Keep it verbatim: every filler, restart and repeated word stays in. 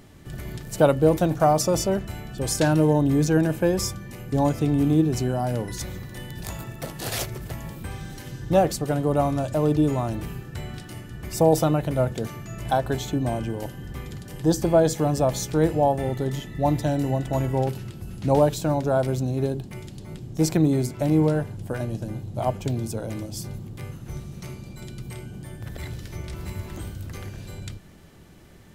It's got a built-in processor, so standalone user interface. The only thing you need is your I Os. Next, we're going to go down the L E D line. Seoul Semiconductor, Acridge two module. This device runs off straight wall voltage, one ten to one twenty volt, no external drivers needed. This can be used anywhere for anything. The opportunities are endless.